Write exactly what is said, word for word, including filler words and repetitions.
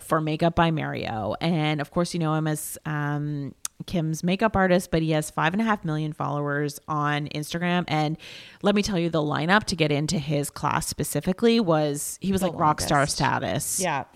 for Makeup by Mario. And of course, you know him as um, Kim's makeup artist, but he has five and a half million followers on Instagram. And let me tell you, the lineup to get into his class specifically was, he was the like longest. Rock star status. Yeah.